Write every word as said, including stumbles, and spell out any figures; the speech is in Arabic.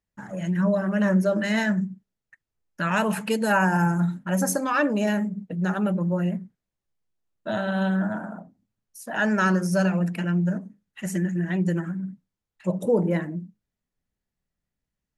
يعني هو عملها نظام ايه، تعارف كده، على اساس انه عمي يعني ابن عم بابايا. ف سألنا عن الزرع والكلام ده، بحيث ان احنا عندنا حقول يعني.